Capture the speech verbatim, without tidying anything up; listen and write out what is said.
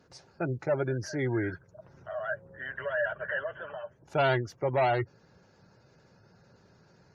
and covered in seaweed. All right, you dry out. Okay, lots of love. Thanks. Bye bye.